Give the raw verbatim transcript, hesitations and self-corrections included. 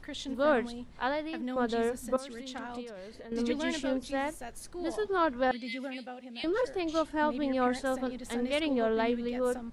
Christian family have known Jesus since you were a child. Did you learn about Jesus at school? This is not well. Or did you learn about him at You must church? think of helping your yourself and, and getting your livelihood.